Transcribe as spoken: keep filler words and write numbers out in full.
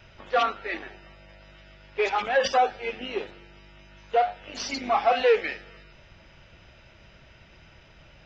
जानते हैं कि हमेशा के लिए जब किसी मोहल्ले में